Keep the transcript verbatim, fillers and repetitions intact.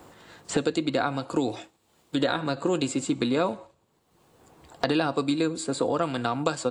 seperti bid'ah makruh. Bid'ah makruh di sisi beliau adalah apabila seseorang menambah